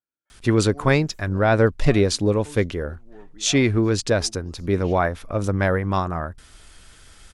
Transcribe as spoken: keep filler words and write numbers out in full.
She was a quaint and rather piteous little figure, she who was destined to be the wife of the merry monarch.